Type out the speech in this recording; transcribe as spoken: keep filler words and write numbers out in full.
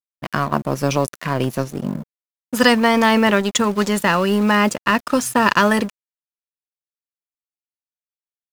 alebo zožltkali zo zimy. Zrejme najmä rodičov bude zaujímať, ako sa alergie